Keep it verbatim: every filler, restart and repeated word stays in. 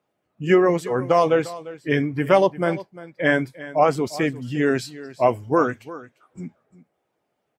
euros or dollars in development and also saved years of work.